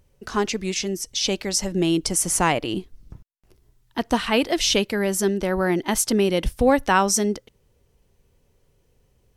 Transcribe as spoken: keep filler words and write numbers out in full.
contributions Shakers have made to society. At the height of Shakerism, there were an estimated four thousand